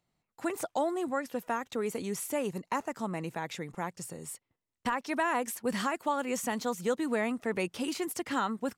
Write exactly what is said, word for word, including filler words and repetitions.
Quince only works with factories that use safe and ethical manufacturing practices. Pack your bags with high-quality essentials you'll be wearing for vacations to come with